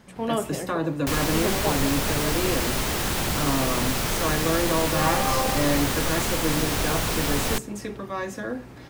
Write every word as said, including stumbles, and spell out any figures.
That's the start of the revenue for the utility. And, um, so I learned all that and progressively moved up to the assistant supervisor.